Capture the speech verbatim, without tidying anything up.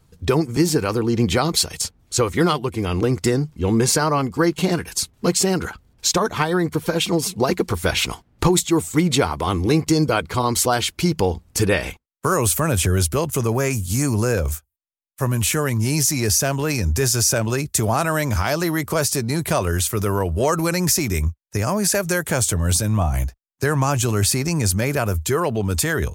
don't visit other leading job sites. So if you're not looking on LinkedIn, you'll miss out on great candidates like Sandra. Start hiring professionals like a professional. Post your free job on linkedin dot com slash people today. Burrow's furniture is built for the way you live. From ensuring easy assembly and disassembly to honoring highly requested new colors for their award-winning seating, they always have their customers in mind. Their modular seating is made out of durable materials